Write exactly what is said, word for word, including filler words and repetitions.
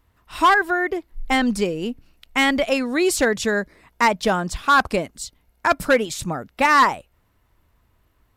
Harvard M D, and a researcher at Johns Hopkins. A pretty smart guy.